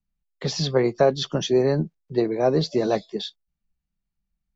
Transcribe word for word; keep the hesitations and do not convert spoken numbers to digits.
Aquestes varietats es consideren de vegades dialectes.